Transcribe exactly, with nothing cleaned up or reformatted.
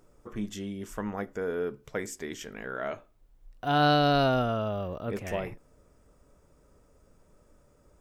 R P G from like the PlayStation era. Oh, okay. It's like